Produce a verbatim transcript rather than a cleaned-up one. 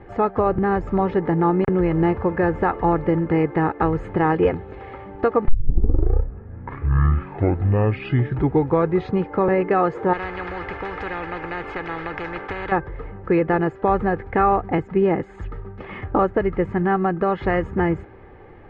Svako od nas može da nominuje nekoga za orden reda Australije. Tokom od naših dugogodišnjih kolega o stvaranju multikulturalnog nacionalnog emitera, koji je danas poznat kao S B S. Ostanite sa nama do šesnaest